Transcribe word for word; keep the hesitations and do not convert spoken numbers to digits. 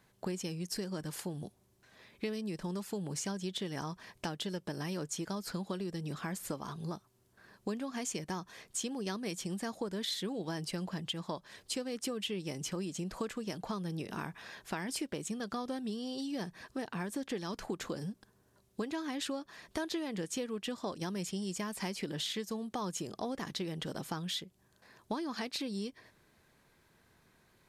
归结于罪恶的父母，认为女童的父母消极治疗导致了本来有极高存活率的女孩死亡了。文中还写道，其母杨美琴在获得十五万捐款之后，却为救治眼球已经脱出眼眶的女儿，反而去北京的高端民营医院为儿子治疗兔唇。文章还说，当志愿者介入之后，杨美琴一家采取了失踪、报警、殴打志愿者的方式。网友还质疑，